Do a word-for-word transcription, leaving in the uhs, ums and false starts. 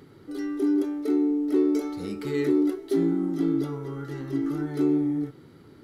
Take it to